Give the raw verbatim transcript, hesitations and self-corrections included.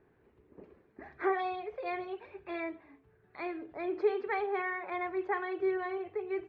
Hi, my name is Sammy, and I I change my hair, and every time I do, I think it's